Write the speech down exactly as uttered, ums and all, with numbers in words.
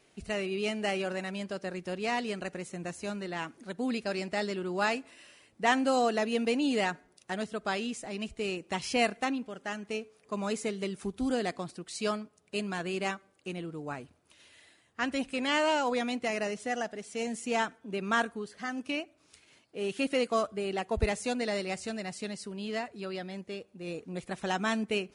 Ministra de Vivienda y Ordenamiento Territorial y en representación de la República Oriental del Uruguay, dando la bienvenida a nuestro país en este taller tan importante como es el del futuro de la construcción en madera en el Uruguay. Antes que nada, obviamente agradecer la presencia de Marcus Hanke, eh, jefe de, co de la cooperación de la Delegación de Naciones Unidas y obviamente de nuestra flamante